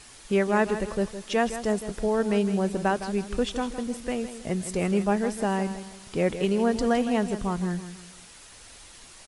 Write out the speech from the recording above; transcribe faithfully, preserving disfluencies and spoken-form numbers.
He arrived at the cliff just as the poor maiden was about to be pushed off into space, and standing by her side, dared anyone to lay hands upon her.